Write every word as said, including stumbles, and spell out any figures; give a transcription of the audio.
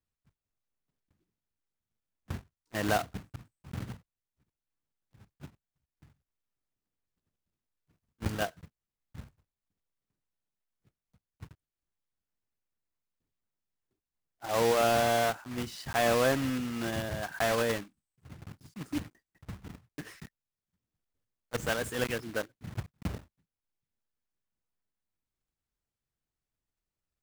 آه، لا. لا. هو مش حيوان. آه، حيوان. بس على اسئله كده عشان ده.